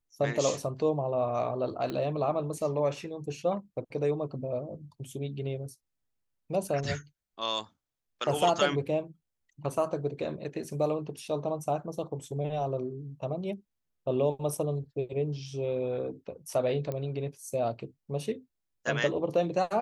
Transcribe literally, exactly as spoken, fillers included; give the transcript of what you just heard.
فانت لو ماشي. قسمتهم على على ال- الايام العمل مثلا اللي هو عشرين يوم في الشهر، فكده يومك ب خمسمية جنيه مثلا، مثلا يعني. اه. فالاوفر فساعتك تايم. بكام؟ فساعتك بكام؟ إيه، تقسم بقى لو انت بتشتغل ثماني ساعات مثلا خمسمية على ال ثمانية، فاللي هو مثلا في رينج آه، سبعين تمانين جنيه في الساعة كده، ماشي. فانت تمام. الاوفر تايم بتاعك